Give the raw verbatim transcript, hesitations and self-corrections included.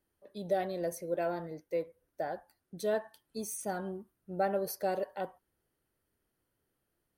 y Daniel aseguraban el tic-tac, Jack y Sam van a buscar a